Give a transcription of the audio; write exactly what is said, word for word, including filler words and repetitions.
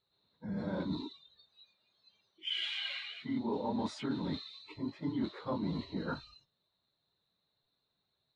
and she will almost certainly continue coming here.